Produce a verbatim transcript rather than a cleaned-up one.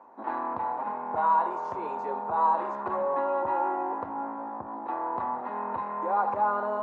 Bodies change and bodies grow. You're gonna